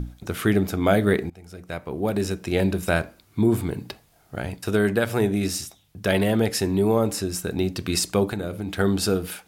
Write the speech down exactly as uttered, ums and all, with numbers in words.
the freedom to migrate and things like that, but what is at the end of that movement, right? So there are definitely these dynamics and nuances that need to be spoken of in terms of